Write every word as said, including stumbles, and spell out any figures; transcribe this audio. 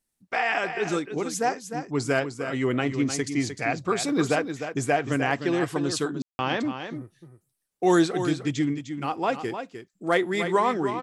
bad. It's like, what is that? Was that, was that, are you a nineteen sixties bad person? Is that, is that, is that vernacular from a certain time? Or is, or did, did you, did you not like it? Right read, wrong read.